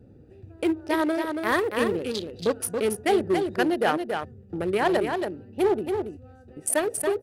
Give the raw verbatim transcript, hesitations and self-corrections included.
In Tamil and English, books in Telugu, Kannada, Malayalam, Hindi, Sanskrit,